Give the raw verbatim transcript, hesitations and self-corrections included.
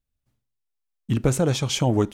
Il passa la chercher en voiture.